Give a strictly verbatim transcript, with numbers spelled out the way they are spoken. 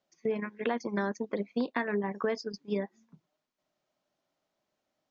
Estuvieron relacionados entre sí a lo largo de sus vidas.